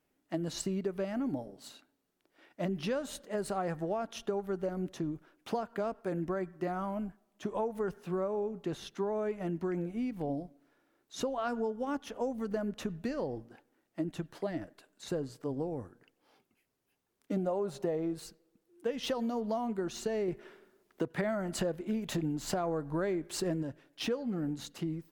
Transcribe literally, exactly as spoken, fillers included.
and the seed of animals. And just as I have watched over them to pluck up and break down, to overthrow, destroy, and bring evil, so I will watch over them to build and to plant, says the Lord. In those days, they shall no longer say, the parents have eaten sour grapes, and the children's teeth